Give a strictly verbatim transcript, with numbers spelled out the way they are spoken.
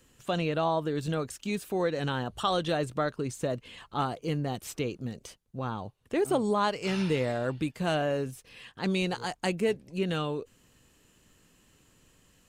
funny at all. There's no excuse for it, and I apologize, Barkley said uh, in that statement. Wow. There's a lot in there because, I mean, I, I get, you know,